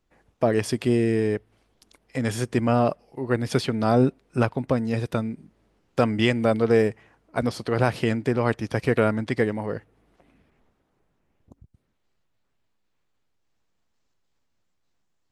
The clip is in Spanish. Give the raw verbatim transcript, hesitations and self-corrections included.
Parece que en ese tema organizacional las compañías están también dándole a nosotros, la gente, los artistas que realmente queremos ver.